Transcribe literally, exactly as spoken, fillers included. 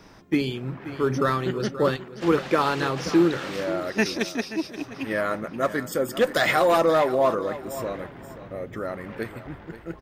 theme for Drowning was playing, would have gotten out sooner. Yeah, yeah. Nothing says "get the hell out of that water" like the Sonic uh, Drowning theme.